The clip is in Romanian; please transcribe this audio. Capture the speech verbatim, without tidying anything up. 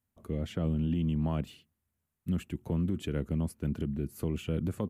că așa în linii mari, nu știu, conducerea, că nu o să te întreb de Solskjaer, de fapt